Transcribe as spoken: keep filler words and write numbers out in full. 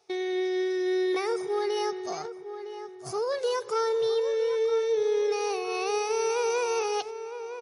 خلق خلق من